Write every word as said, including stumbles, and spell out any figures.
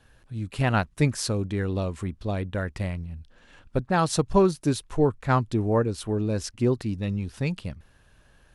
"You cannot think so, dear love," replied D'Artagnan. "But now suppose this poor Count de Wardes were less guilty than you think him."